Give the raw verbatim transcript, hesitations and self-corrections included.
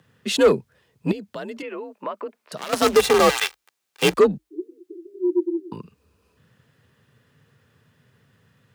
విష్ణు, నీ పనితీరు మాకు చాలా సంతోషంగా ఉంది. నీకు